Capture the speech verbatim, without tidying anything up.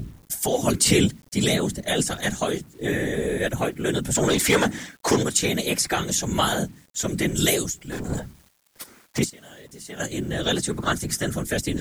forhold til de laveste, altså at højt, øh, at højt lønnede personer i firma kun må tjene x gange så meget som den lavest lønnede. Det sætter, det sætter en uh, relativ begrænsning i stedet for en fast